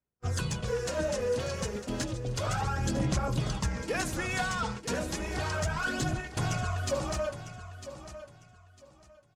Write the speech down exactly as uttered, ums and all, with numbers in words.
Yes, we are. Yes, we are.